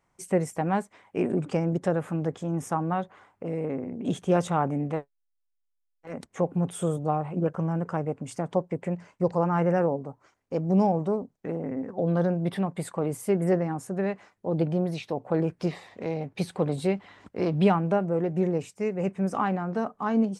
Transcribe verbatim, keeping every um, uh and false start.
ister istemez e, ülkenin bir tarafındaki insanlar e, ihtiyaç halinde, e, çok mutsuzlar, yakınlarını kaybetmişler, topyekün yok olan aileler oldu. E, bu ne oldu? E, onların bütün o psikolojisi bize de yansıdı ve o dediğimiz işte o kolektif e, psikoloji e, bir anda böyle birleşti ve hepimiz aynı anda aynı